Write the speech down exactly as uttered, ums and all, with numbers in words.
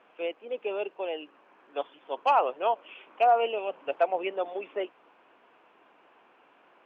que tiene que ver con el, los hisopados, ¿no? Cada vez lo, lo estamos viendo muy seguido.